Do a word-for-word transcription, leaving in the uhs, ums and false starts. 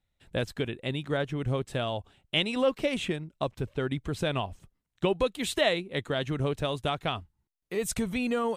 That's good at any Graduate hotel, any location, up to thirty percent off. Go book your stay at graduate hotels dot com. It's Covino